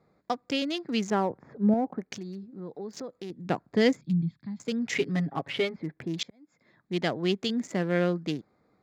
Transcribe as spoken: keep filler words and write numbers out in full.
Obtaining results more quickly will also aid doctors in discussing treatment options with patients without waiting several days.